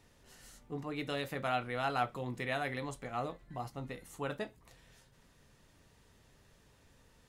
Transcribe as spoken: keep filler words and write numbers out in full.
Un poquito de F para el rival, la countereada que le hemos pegado, bastante fuerte.